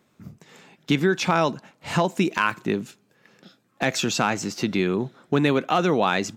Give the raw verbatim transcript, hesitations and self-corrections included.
Give your child healthy, active exercises to do when they would otherwise